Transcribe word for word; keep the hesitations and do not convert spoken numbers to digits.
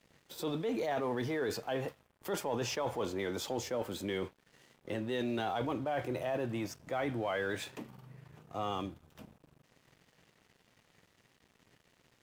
So the big add over here is, I first of all, this shelf wasn't here. This whole shelf was new. And then uh, I went back and added these guide wires. Um,